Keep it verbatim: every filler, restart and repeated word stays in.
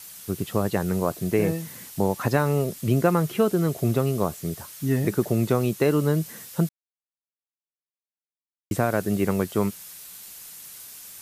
그렇게 좋아하지 않는 것 같은데 네. 뭐 가장 민감한 키워드는 공정인 것 같습니다. 예. 근데 그 공정이 때로는 선 기사라든지 이런 걸 좀